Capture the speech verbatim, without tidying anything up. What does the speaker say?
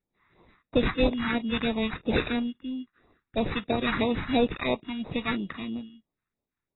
Deswegen haben wir darauf bestanden, dass sie bei der Haushaltsordnung vorankommen.